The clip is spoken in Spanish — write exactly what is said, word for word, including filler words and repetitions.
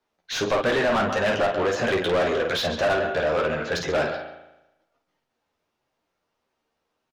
Su papel era mantener la pureza ritual y representar al emperador en el festival.